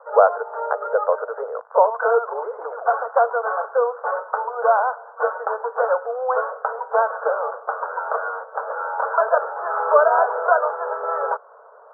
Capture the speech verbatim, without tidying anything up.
quatro. Aqui da Toca do Vinil. Toca do Vinil. Essa casa não é tão segura. Não se necessita alguma explicação. Mas é preciso coragem pra não se